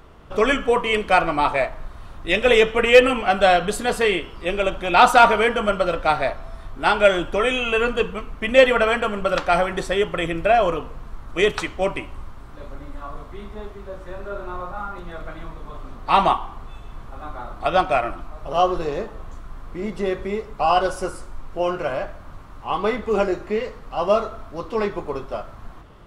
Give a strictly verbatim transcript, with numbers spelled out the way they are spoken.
தொழில் போட்டியின் காரணமாக எங்களை எப்படியேனும் அந்த பிசினஸை எங்களுக்கு லாஸ் ஆக வேண்டும் என்பதற்காக, நாங்கள் தொழிலிலிருந்து பின்னேறிவிட வேண்டும் என்பதற்காக வேண்டி செய்யப்படுகின்ற ஒரு முயற்சி போட்டி. ஆமா, அதான் காரணம். அதாவது பிஜேபி ஆர்எஸ்எஸ் போன்ற அமைப்புகளுக்கு அவர் ஒத்துழைப்பு கொடுத்தார்.